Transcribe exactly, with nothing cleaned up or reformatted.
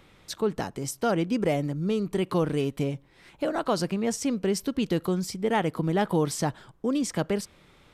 Ascoltate storie di brand mentre correte. È una cosa che mi ha sempre stupito, è considerare come la corsa unisca persone